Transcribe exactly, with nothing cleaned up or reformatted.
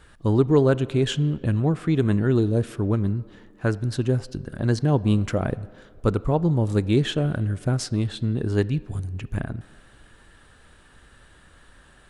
A liberal education and more freedom in early life for women has been suggested and is now being tried, but the problem of the geisha and her fascination is a deep one in Japan.